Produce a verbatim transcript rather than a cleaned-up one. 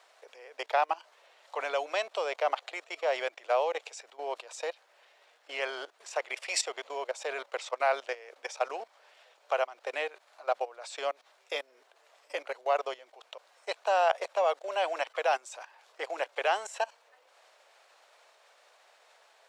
de, de camas, con el aumento de camas críticas y ventiladores que se tuvo que hacer y el sacrificio que tuvo que hacer el personal de, de salud para mantener a la población en, en resguardo y en custodia. Esta, esta vacuna es una esperanza, es una esperanza